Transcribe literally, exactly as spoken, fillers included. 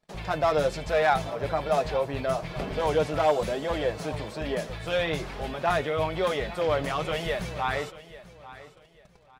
看到的是这样，我就看不到球屏了，所以我就知道我的右眼是主视眼，所以我们待会就用右眼作为瞄准眼来。